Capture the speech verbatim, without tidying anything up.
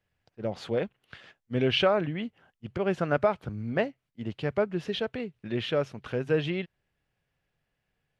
C'est leur souhait. Mais le chat, lui, il peut rester en appart, mais il est capable de s'échapper. Les chats sont très agiles.